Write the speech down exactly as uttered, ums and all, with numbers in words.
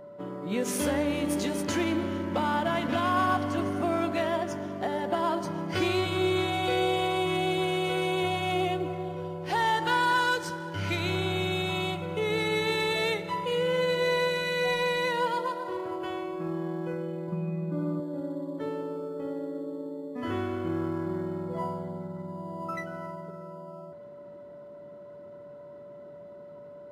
You say it's just dream, but I'd love to forget about him, about him.